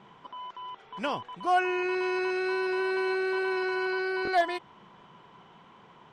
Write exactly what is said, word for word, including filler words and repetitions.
No, gol.